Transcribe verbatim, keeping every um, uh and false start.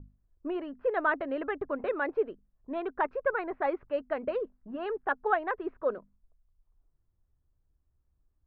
మీరిచ్చిన మాట నిలబెట్టుకుంటే మంచిది. నేను ఖచ్చితమైన సైజ్ కేక్ కంటే ఏం తక్కువైనా తీసుకోను.